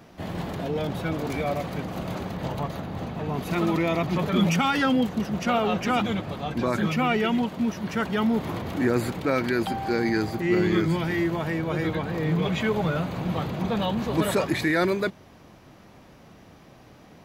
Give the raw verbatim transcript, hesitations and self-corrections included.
Allah'ım sen vur ya Rabbim. Allah'ım sen vur ya Rabbim. Uçağı yamultmuş, uçağı, uçağı. Bak. Uçağı yamultmuş, uçak yamuk. Yazıklar, yazıklar, yazıklar. Eyvah, yazıklar. eyvah, eyvah, eyvah, eyvah. Bunda bir şey yok ama ya. Bak buradan almış o tarafa. İşte yanında